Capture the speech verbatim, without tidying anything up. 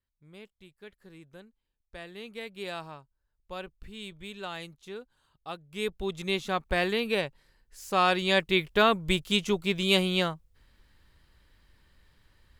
में टिकट खरीदन पैह्‌लें गै गेआ हा पर फ्ही बी लाइना च अग्गें पुज्जने शा पैह्‌लें गै सारियां टिकटां बिकी चुकी दियां हियां।